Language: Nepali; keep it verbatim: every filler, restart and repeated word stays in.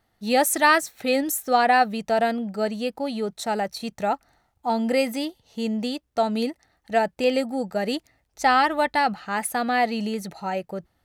यशराज फिल्म्सद्वारा वितरण गरिएको यो चलचित्र अङ्ग्रेजी, हिन्दी, तमिल र तेलुगु गरी चारवटा भाषामा रिलिज भएको थियो।